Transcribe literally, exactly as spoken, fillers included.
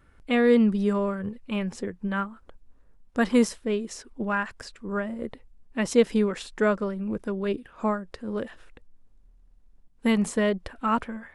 Arinbjorn answered not, but his face waxed red, as if he were struggling with a weight hard to lift. Then said to Otter,